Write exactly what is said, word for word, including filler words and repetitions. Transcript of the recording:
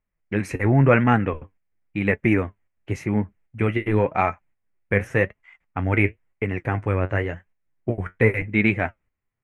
el segundo al mando, y le pido que si u- yo llego a perder, a morir en el campo de batalla, usted dirija